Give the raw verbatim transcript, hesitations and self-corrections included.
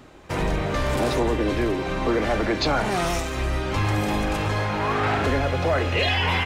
That's what we're gonna do. We're gonna have a good time. We're gonna have a party. Yeah!